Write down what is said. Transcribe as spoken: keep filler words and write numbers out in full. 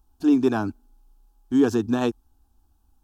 LinkedIn-en. Hű, ez egy nej.